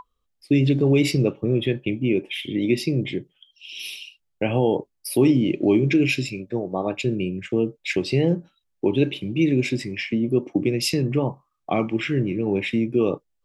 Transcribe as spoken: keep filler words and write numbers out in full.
所以这跟微信的朋友圈屏蔽是一个性质。然后，所以我用这个事情跟我妈妈证明说，首先，我觉得屏蔽这个事情是一个普遍的现状，而不是你认为是一个